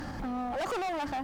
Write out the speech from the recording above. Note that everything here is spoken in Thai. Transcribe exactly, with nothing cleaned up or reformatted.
อ๋อแล้วคุณลุงล่ะคะ